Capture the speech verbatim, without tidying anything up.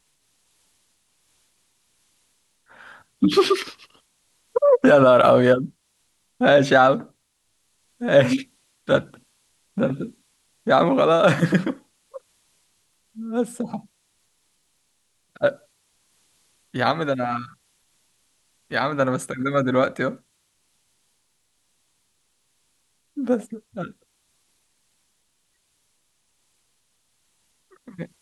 يا نهار ابيض. ماشي يا عم. ماشي. ده ده ده- يا عم خلاص. بس. يا عم ده انا يا عم ده انا بستخدمها دلوقتي اهو. بس.